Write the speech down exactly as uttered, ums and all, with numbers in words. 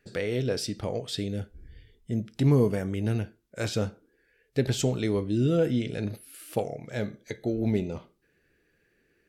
Tilbage, lad os sige et par år senere, jamen det må jo være minderne. Altså, den person lever videre i en eller anden form af, af gode minder.